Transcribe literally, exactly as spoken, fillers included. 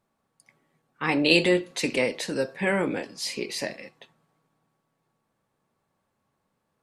I needed to get to the Pyramids, he said.